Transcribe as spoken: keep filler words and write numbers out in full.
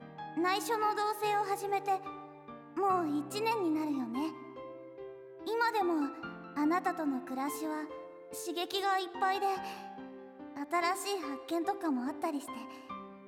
内緒の同棲を始めてもういちねんになるよね。今でもあなたとの暮らしは刺激がいっぱいで、新しい発見とかもあったりして